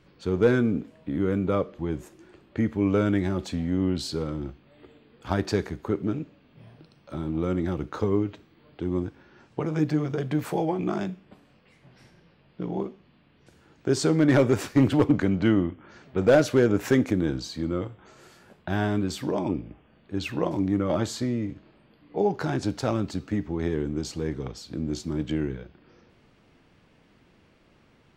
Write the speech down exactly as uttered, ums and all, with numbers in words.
So then you end up with people learning how to use uh, high-tech equipment, yeah. and learning how to code. Do, what do they do? They do four one nine? There's so many other things one can do, but that's where the thinking is, you know. And it's wrong. It's wrong. You know, I see all kinds of talented people here in this Lagos, in this Nigeria.